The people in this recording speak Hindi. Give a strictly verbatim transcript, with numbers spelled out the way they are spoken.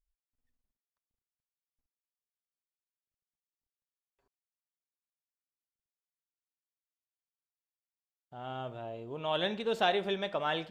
हाँ भाई, वो नॉलन की तो सारी फिल्में कमाल की